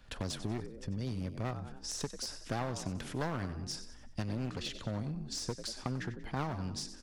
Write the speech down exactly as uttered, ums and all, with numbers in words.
'Twas worth to me above six thousand florins, in English coin six hundred pounds.